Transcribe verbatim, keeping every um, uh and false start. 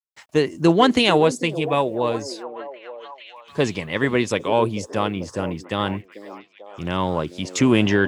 The the one thing I was thinking about was, because again, everybody's like, oh, he's done, he's done, he's done. You know, like he's too injured.